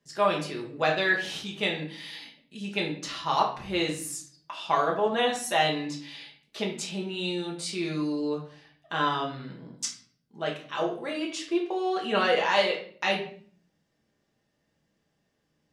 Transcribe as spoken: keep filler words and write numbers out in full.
He's going to. Whether he can he can top his horribleness and continue to um like outrage people. You know, I I I